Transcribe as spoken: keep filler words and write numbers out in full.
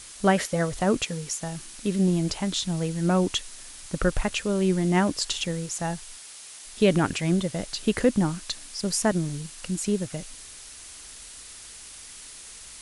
life there without Teresa, even the intentionally remote, the perpetually renounced Teresa. He had not dreamed of it. He could not, so suddenly, conceive of it.